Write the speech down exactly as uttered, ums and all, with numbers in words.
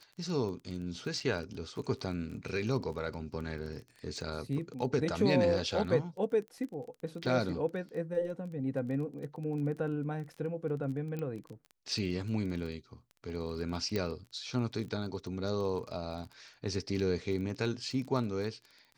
Eso en Suecia, los suecos están re locos para componer esa. Sí, po. Opeth De también es de hecho, allá, Opeth, ¿no? Opeth, sí, po, eso te iba a decir, Claro, Opeth es de allá también y también u- es como un metal más extremo, pero también melódico. sí, es muy melódico, pero demasiado. Yo no estoy tan acostumbrado a ese estilo de heavy metal, sí cuando es